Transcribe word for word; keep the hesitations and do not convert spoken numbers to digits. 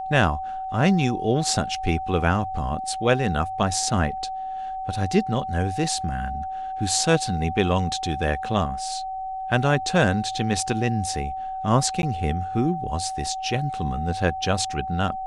Now, I knew all such people of our parts well enough by sight, but I did not know this man, who certainly belonged to their class, and I turned to Mister Lindsay, asking him who was this gentleman that had just ridden up.